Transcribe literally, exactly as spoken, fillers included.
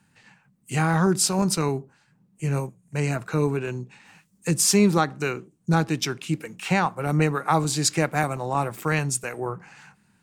yeah, I heard so-and-so, you know, may have COVID. And it seems like the, not that you're keeping count, but I remember I was just kept having a lot of friends that were